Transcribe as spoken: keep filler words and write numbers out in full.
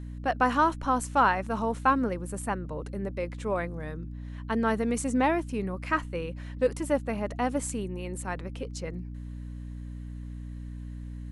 But by half past five the whole family was assembled in the big drawing room, and neither Missus Merrithew nor Cathy looked as if they had ever seen the inside of a kitchen.